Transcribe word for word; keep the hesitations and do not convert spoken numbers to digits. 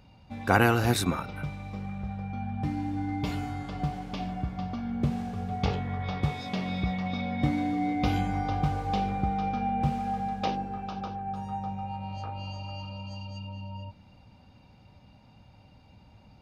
Karel Heřman.